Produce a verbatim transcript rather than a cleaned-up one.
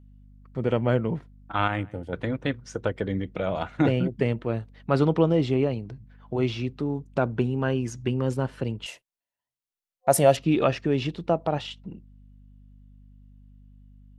quando era mais novo. Ah, então já tem um tempo que você tá querendo ir pra lá. Tem o tempo, é. Mas eu não planejei ainda. O Egito tá bem mais, bem mais na frente. Assim, eu acho que, eu acho que o Egito tá para